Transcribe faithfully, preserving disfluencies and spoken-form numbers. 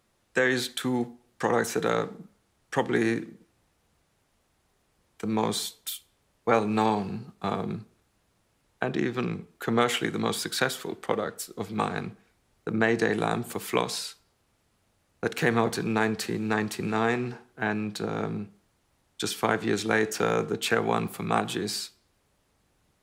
There is two products that are probably the most well-known um, and even commercially the most successful products of mine. The Mayday lamp for floss that came out in nineteen ninety-nine, and um, just five years later, the Chair One for Magis.